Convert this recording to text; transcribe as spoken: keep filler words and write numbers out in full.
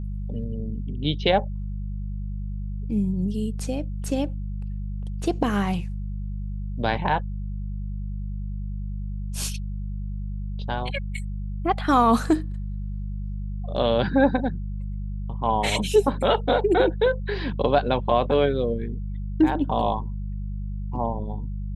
Ừm, ghi chép. Ừ, ghi chép chép chép bài. Bài hát. Sao? Hát hò. Ờ. Hò. Ủa bạn làm khó tôi rồi. Hát hò. Hò.